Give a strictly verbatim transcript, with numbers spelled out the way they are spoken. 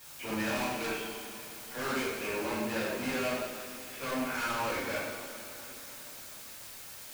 from the office heard it, they loved the idea, somehow it got